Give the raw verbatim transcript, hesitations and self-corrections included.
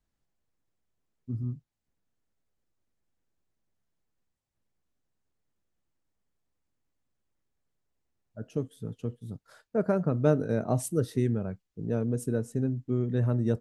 Hı hı. Ya çok güzel, çok güzel. Ya kanka ben e, aslında şeyi merak ettim. Yani mesela senin böyle hani